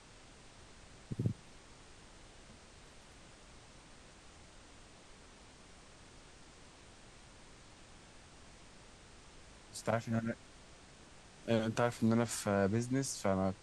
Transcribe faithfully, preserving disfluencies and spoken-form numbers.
بس انت عارف ان انا انت عارف ان انا في بيزنس، فانا